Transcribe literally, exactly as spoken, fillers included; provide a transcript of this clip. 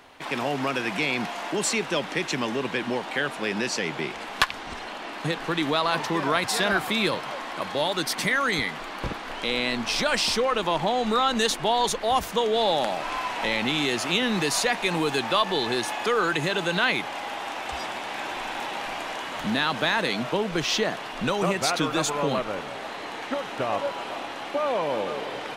home run of the game. We'll see if they'll pitch him a little bit more carefully in this A B. Hit pretty well out toward right center field. A ball that's carrying. And just short of a home run, this ball's off the wall. And he is in the second with a double, his third hit of the night. Now batting, Bo Bichette. No hits to this point. Shortstop, Bo.